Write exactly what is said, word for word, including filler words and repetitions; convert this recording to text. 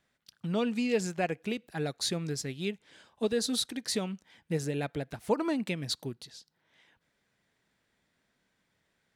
No olvides dar clic a la opción de seguir o de suscripción desde la plataforma en que me escuches.